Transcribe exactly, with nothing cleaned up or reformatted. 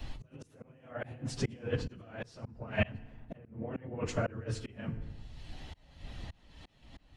Let us join our hands together to devise some plan, and in the morning we'll try to rescue him.